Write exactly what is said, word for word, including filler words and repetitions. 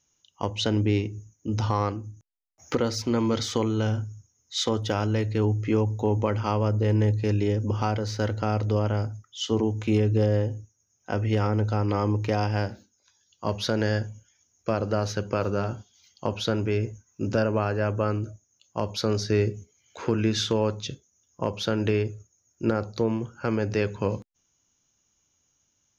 Option B धान। प्रश्न number सोलह, शौचालय के उपयोग को बढ़ावा देने के लिए भारत सरकार द्वारा शुरू किए गए अभियान का नाम क्या है? ऑप्शन ए पर्दा से पर्दा, ऑप्शन बी दरवाजा बंद, ऑप्शन सी खुली शौच, ऑप्शन डी न तुम हमें देखो।